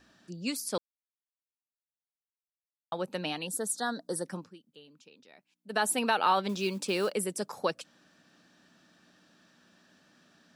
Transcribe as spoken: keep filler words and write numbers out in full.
used to with the Manny system is a complete game changer. The best thing about Olive and June too is it's a quick